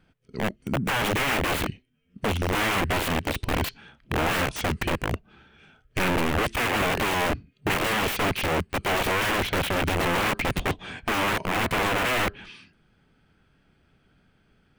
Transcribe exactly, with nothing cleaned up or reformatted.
There's very busy. There's very busy at this place. Lots of people. And we thought we were going to be essential, but there was a later session where there were more people. And I thought over there,